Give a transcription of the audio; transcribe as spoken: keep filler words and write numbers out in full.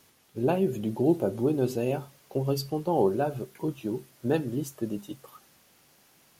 Live du groupe à Buenos Aires correspondant au Live Audio, même liste des titres.